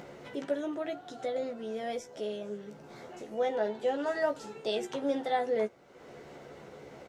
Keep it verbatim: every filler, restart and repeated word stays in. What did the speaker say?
Y perdón por quitar el video, es que, bueno, yo no lo quité, es que mientras les